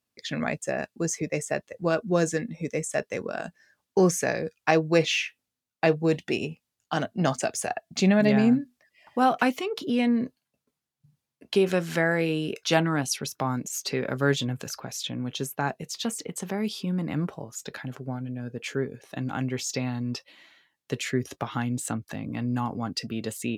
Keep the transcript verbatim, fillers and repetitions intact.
fiction writer was who they said they were, wasn't who they said they were. Also, I wish I would be un- not upset. Do you know what yeah. I mean? Well, I think Ian gave a very generous response to a version of this question, which is that it's just, it's a very human impulse to kind of want to know the truth and understand the truth behind something and not want to be deceived.